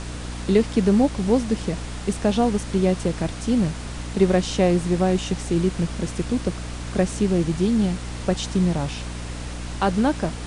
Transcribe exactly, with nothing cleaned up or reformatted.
Легкий дымок в воздухе искажал восприятие картины, превращая извивающихся элитных проституток в красивое видение, почти мираж. Однако,